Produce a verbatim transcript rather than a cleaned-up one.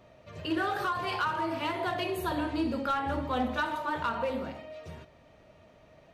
ઇલોલ ખાતે આવેલ hair cutting સલૂનની દુકાનનો contract પર આપેલ હોય